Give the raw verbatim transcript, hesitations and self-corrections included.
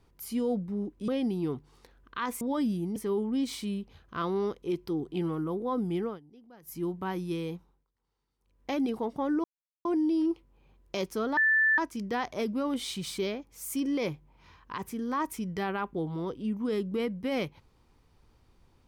tí ó bu ipò ènìyàn. A sì wò yìí ní oríṣi àwọn ètò ìrànlọ́wọ́ mìíràn nígbà tí ó bá yẹ. Ẹnì kọ̀ọ̀kan ló ní ẹ̀tọ́ láti dá ẹgbẹ́ òṣìṣẹ́ sílẹ̀ àti láti darapọ̀ mọ́ irú ẹgbẹ́ bẹ́ẹ̀